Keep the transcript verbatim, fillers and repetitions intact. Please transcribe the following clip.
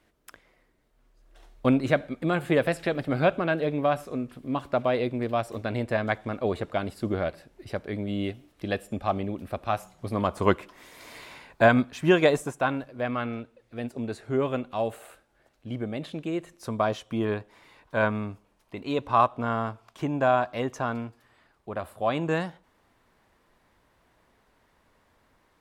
Und ich habe immer wieder festgestellt, manchmal hört man dann irgendwas und macht dabei irgendwie was und dann hinterher merkt man, oh, ich habe gar nicht zugehört. Ich habe irgendwie die letzten paar Minuten verpasst, muss nochmal zurück. Ähm, schwieriger ist es dann, wenn man, wenn es um das Hören auf liebe Menschen geht, zum Beispiel ähm, den Ehepartner, Kinder, Eltern oder Freunde.